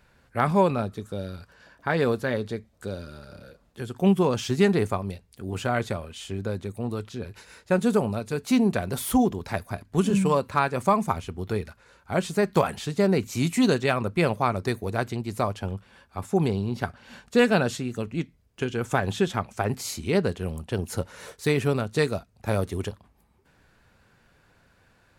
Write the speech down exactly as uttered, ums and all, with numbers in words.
然后呢，这个还有在这个就是工作时间这方面，五十二小时的这工作制，像这种呢，就进展的速度太快，不是说它的方法是不对的，嗯、而是在短时间内急剧的这样的变化呢，对国家经济造成啊负面影响。这个呢是一个一就是反市场、反企业的这种政策，所以说呢，这个它要纠正。